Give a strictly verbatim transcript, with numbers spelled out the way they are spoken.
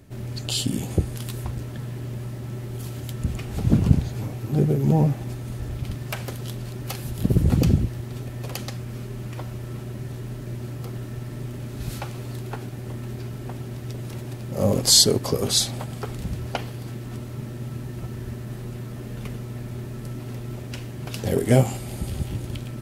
Key. A little bit more. Oh, it's so close. There we go.